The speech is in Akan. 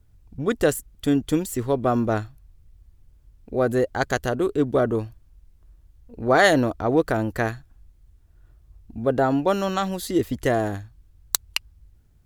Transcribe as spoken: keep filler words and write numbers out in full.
Butas tuntum si hɔ bamba. Wɔde akatado ebuado. Wɔayɛ no awokanka. Bɔdambɔ no n'ahosu yɛ fitaa.